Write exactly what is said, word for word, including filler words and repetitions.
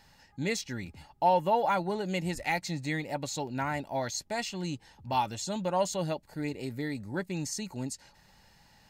Mystery. Although I will admit his actions during episode nine are especially bothersome, but also help create a very gripping sequence